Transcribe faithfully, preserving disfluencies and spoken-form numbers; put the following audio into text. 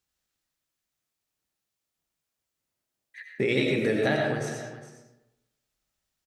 Sí, hay que intentar, pues.